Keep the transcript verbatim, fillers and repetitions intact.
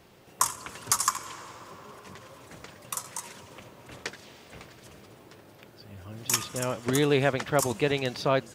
Holmes is now really having trouble getting inside